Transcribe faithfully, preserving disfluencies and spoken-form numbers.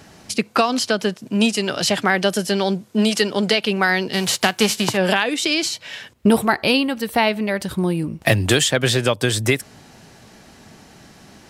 De kans dat het niet een, zeg maar, dat het een on, niet een ontdekking, maar een, een statistische ruis is. Nog maar één op de vijfendertig miljoen. En dus hebben ze dat dus dit